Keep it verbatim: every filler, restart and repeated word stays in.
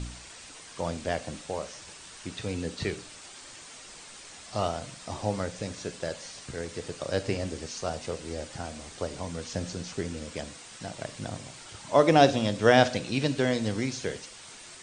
going back and forth between the two. Uh, Homer thinks that that's very difficult. At the end of this slideshow, if we have time, I'll play Homer Simpson screaming again. Not right now. Organizing and drafting, even during the research.